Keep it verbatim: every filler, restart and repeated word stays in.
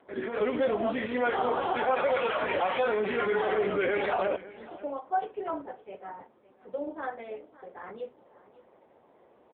결국에는 움직이지 말고 아까는 움직이는 거였는데. 커리큘럼 자체가 부동산을 많이